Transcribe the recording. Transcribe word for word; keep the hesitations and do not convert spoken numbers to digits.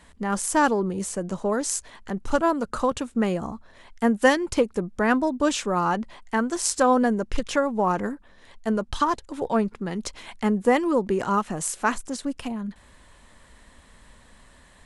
"Now saddle me," said the horse, "and put on the coat of mail, and then take the bramble bush rod, and the stone, and the pitcher of water, and the pot of ointment, and then we'll be off as fast as we can."